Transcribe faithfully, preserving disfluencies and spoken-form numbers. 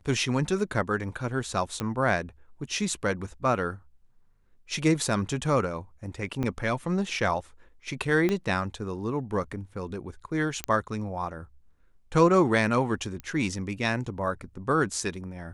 So she went to the cupboard and cut herself some bread, which she spread with butter. She gave some to Toto, and taking a pail from the shelf, she carried it down to the little brook and filled it with clear, sparkling water. Toto ran over to the trees and began to bark at the birds sitting there.